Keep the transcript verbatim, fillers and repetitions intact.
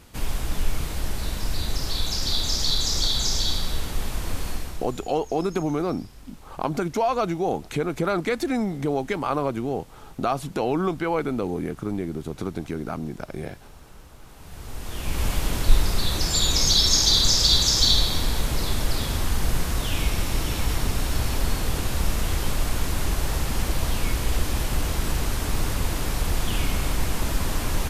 어, 어, 어느 때 보면은 암탉이 쪼아가지고 계란, 계란 깨트리는 경우가 꽤 많아가지고 나왔을 때 얼른 빼와야 된다고 예, 그런 얘기도 저 들었던 기억이 납니다. 예.